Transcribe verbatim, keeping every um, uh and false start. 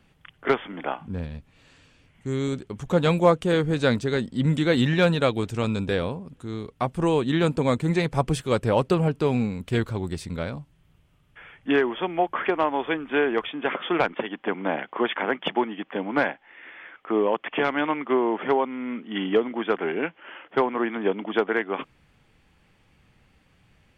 그렇습니다. 네. 그 북한 연구학회 회장 제가 임기가 일 년이라고 들었는데요. 그 앞으로 일 년 동안 굉장히 바쁘실 것 같아요. 어떤 활동 계획하고 계신가요? 예, 우선 뭐 크게 나눠서 이제 역시 이제 학술 단체이기 때문에 그것이 가장 기본이기 때문에 그 어떻게 하면은 그 회원 이 연구자들 회원으로 있는 연구자들의 그